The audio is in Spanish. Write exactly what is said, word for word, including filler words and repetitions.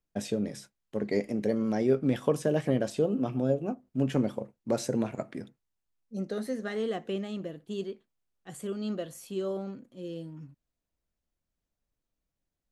generaciones, porque entre mayor, mejor sea la generación más moderna, mucho mejor, va a ser más rápido. Entonces vale la pena invertir, hacer una inversión en,